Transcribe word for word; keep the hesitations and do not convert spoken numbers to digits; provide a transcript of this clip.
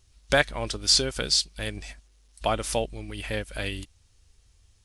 back onto the surface, and by default when we have a